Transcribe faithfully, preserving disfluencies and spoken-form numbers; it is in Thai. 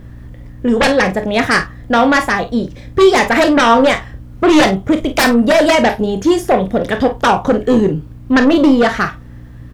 หรือวันหลังจากนี้ค่ะน้องมาสายอีกพี่อยากจะให้น้องเนี่ยเปลี่ยนพฤติกรรมแย่ๆแบบนี้ที่ส่งผลกระทบต่อคนอื่นมันไม่ดีอะค่ะ